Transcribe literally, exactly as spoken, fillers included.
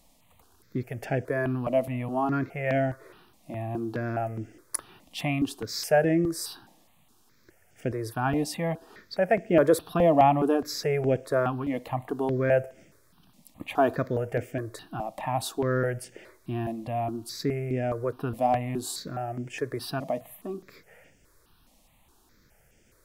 You can type in whatever you want on here and um, change the settings for these values here. So I think, you know, just play around with it, see what uh, what you're comfortable with. Try a couple of different uh, passwords and um, see uh, what the values um, should be set up. I think